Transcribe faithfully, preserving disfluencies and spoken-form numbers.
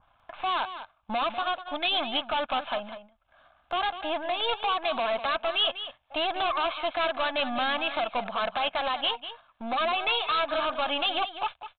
मसँग कुनै विकल्प छैन, तर तिर्नै पर्ने भए तापनि तिर्न अस्वीकार गर्ने मानिसहरूको भरपाईका लागि मलाई नै आग्रह गरिने यो